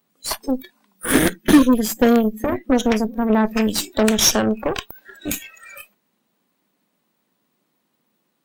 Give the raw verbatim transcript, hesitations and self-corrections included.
Тут дістається, можна заправляти в Тимошенко.